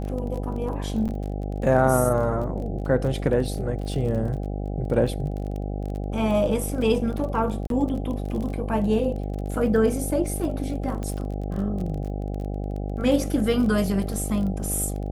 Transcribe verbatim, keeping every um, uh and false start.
eu ainda acabei assistindo. É a... o cartão de crédito, né, que tinha empréstimo. É, esse mês, no total de tudo, tudo, tudo que eu paguei, foi dois mil e seiscentos de gasto. Hum. Mês que vem, dois mil e oitocentos.